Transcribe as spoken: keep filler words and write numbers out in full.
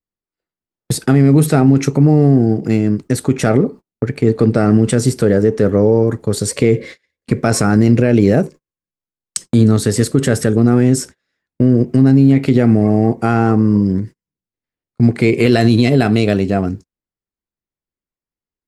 Pues a mí me gustaba mucho como em, escucharlo, porque contaban muchas historias de terror, cosas que, que pasaban en realidad. Y no sé si escuchaste alguna vez un- una niña que llamó a, mm, como que eh, la niña de la Mega le llaman.